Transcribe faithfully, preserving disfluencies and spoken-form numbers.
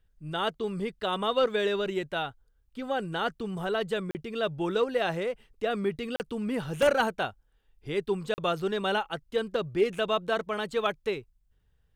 ना तुम्ही कामावर वेळेवर येता किंवा ना तुम्हाला ज्या मीटिंगला बोलावले आहे त्या मीटिंगला तुम्ही हजर राहता, हे तुमच्या बाजूने मला अत्यंत बेजबाबदारपणाचे वाटते.